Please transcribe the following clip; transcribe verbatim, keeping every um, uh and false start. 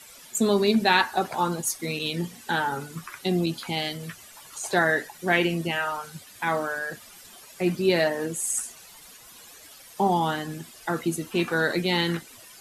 So I'm going to leave that up on the screen, um, and we can start writing down our ideas on our piece of paper. Again,